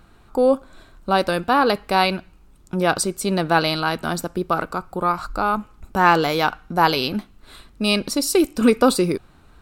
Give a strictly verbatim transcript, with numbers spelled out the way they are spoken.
laitoin päällekkäin ja sitten sinne väliin laitoin sitä piparkakkurahkaa päälle ja väliin. Niin siis siitä tuli tosi hyvä.